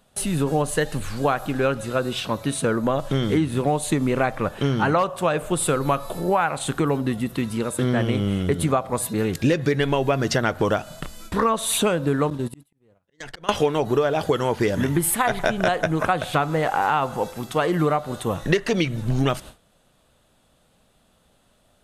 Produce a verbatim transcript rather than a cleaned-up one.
Ils auront cette voix qui leur dira de chanter seulement mm. et ils auront ce miracle. Mm. Alors toi, il faut seulement croire ce que l'homme de Dieu te dira cette mm. année et tu vas prospérer. Prends soin de l'homme de Dieu. Le message qu'il n'aura jamais à avoir pour toi, il l'aura pour toi.